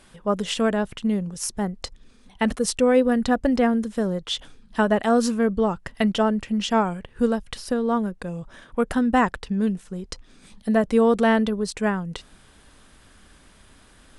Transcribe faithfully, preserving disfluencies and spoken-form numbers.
while the short afternoon was spent, and the story went up and down the village, how that Elzevir Block and John Trenchard, who left so long ago, were come back to Moonfleet, and that the old lander was drowned,